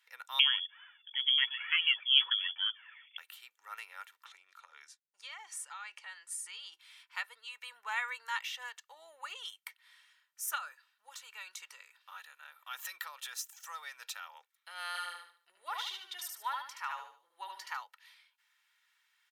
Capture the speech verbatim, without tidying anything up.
and I... I keep running out of clean clothes. Yes, I can see. Haven't you been wearing that shirt all week? So, what are you going to do? I don't know. I think I'll just throw in the towel. Uh, washing just one towel won't help.